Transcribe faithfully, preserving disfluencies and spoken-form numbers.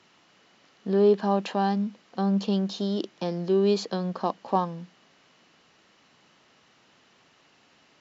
Lui Pao Chuen Ng Eng Kee and Louis Ng Kok Kwang